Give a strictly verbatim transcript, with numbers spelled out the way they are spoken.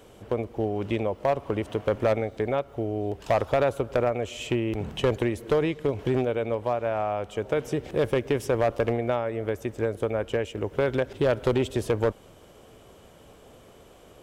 Până cu Dino Park, cu liftul pe plan înclinat, cu parcarea subterană și centru istoric, prin renovarea cetății. Efectiv se va termina investițiile în zona aceea și lucrările, iar turiștii se vor